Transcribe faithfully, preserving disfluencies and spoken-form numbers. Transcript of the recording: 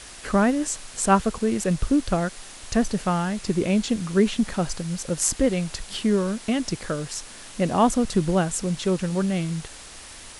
Critias, Sophocles, and Plutarch testify to the ancient Grecian customs of spitting to cure and to curse, and also to bless when children were named.